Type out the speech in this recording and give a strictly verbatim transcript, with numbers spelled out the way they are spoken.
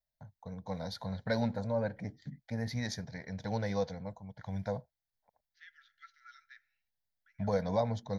con, con las, con las preguntas, ¿no? A ver qué, qué decides entre, entre una y otra, ¿no? Como te comentaba. Bueno, vamos con